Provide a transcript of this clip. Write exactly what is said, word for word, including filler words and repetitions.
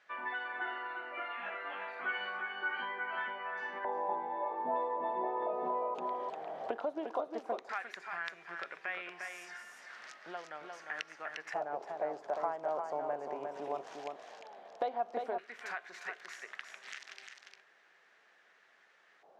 Because we've got different types of hands, we've got the bass, low notes, and we've got the tenor, bass, the high notes or melody if you want. They have different types of sticks.